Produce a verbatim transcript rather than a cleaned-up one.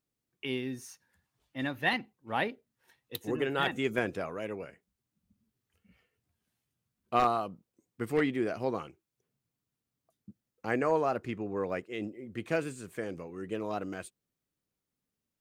is an event, right? It's We're going to knock the event out right away. Uh, before you do that, hold on. I know a lot of people were like, in because this is a fan vote, we were getting a lot of messages.